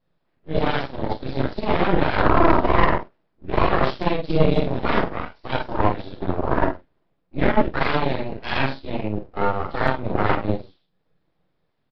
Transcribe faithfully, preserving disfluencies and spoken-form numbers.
You're asking, uh, talking about this